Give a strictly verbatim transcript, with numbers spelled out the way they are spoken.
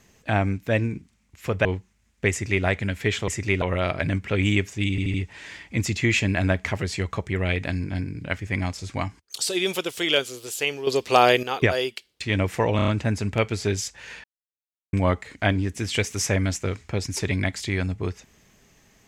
um, then for them, basically like an official, basically or a, an employee of the institution, and that covers your copyright and, and everything else as well. So even for the freelancers, the same rules apply, not yeah. like... You know, for all intents and purposes, work, and it's just the same as the person sitting next to you in the booth.